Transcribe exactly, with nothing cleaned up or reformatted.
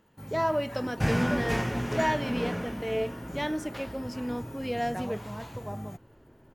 Ya voy, tómate una, ya diviértete, ya no sé qué, como si no pudieras divertirte.